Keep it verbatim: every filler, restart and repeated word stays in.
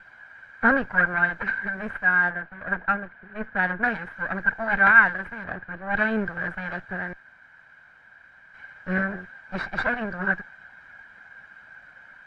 amikor majd visszaáll az, amikor visszaáll az nagyon szó, amikor újra áll az élet, vagy újra indul az életben. És, és elindulhat